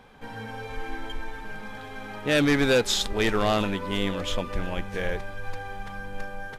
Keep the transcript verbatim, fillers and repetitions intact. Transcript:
Yeah, maybe that's later on in the game or something like that.